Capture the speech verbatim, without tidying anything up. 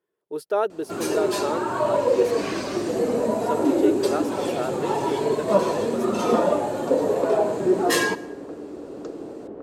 उस्ताद बिस्मिल्लाह खान भारतीय संगीत के लिए समूचे क्लासिक सार में एक मिनट तक उपस्थित थे।